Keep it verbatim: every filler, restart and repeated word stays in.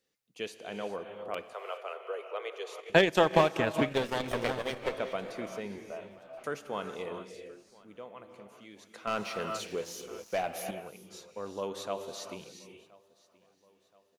Just, I know we're probably coming up on a break. Let me just... Hey, it's our podcast. We can go as long as we want. Let me pick up on two things then. First one is, we don't want to confuse conscience with bad feelings or low self-esteem.